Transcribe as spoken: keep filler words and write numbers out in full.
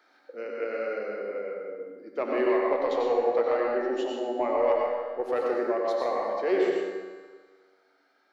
É, e também a cotação da volta caindo em função de uma maior oferta de vagas para a Arte. É isso?